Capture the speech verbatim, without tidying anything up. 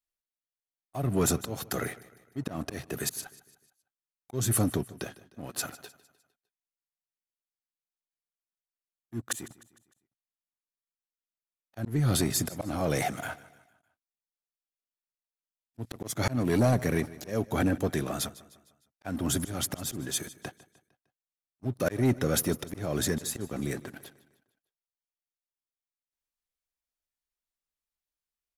Arvoisa tohtori, mitä on tehtävissä? Così fan tutte, Mozart. Yksi. Hän vihasi sitä vanhaa lehmää. Mutta koska hän oli lääkäri ja Eukko hänen potilaansa, hän tunsi vihastaan syyllisyyttä. Mutta ei riittävästi, jotta viha olisi edes hiukan lientynyt.